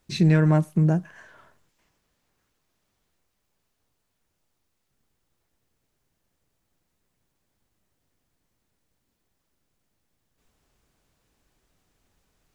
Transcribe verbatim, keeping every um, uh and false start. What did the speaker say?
düşünüyorum aslında.